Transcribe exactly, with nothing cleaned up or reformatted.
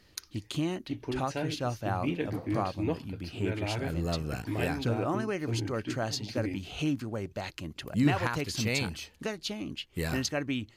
You can't talk yourself out of a problem that you behave yourself into. I love that. Yeah. So the only way to restore trust is you got to behave your way back into it. You that have will take to some change. Time. You got to change. Yeah. And it's got to be